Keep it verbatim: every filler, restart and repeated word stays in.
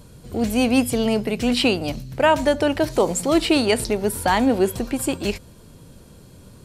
Удивительные приключения. Правда, только в том случае, если вы сами выступите их